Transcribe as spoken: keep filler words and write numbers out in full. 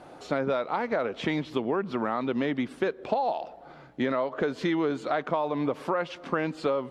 I thought, I got to change the words around to maybe fit Paul, you know, because he was, I call him the Fresh Prince of